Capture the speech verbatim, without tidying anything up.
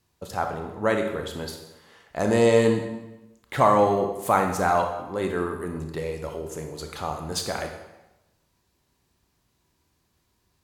What's happening right at Christmas. And then Carl finds out later in the day the whole thing was a con. This guy